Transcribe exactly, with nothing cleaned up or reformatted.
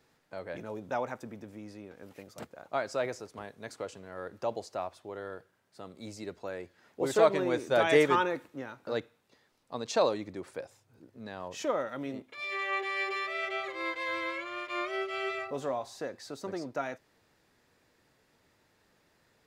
Okay. You know, that would have to be Divisi and things like that. All right, so I guess that's my next question. Or double stops, what are some easy to play? Well, we were talking with uh, David, yeah. like on the cello, you could do a fifth. Now, sure, I mean, those are all six. So something diatonic.